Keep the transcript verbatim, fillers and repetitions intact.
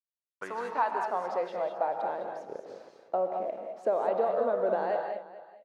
So we've had this conversation like five times. Okay, so I don't remember that.